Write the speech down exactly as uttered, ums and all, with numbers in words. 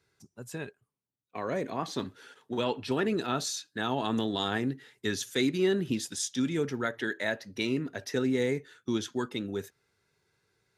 That's it. All right, awesome. Well, joining us now on the line is Fabian. He's the studio director at Game Atelier, who is working with